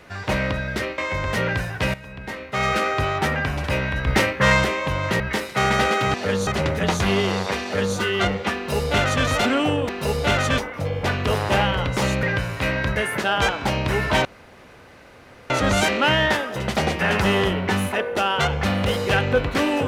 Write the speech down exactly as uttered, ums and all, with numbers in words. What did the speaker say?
Кажи, кажи, кажи, обичаш друг, обичаш до танц, те знам, обичаш мен, нали все пак играта тук.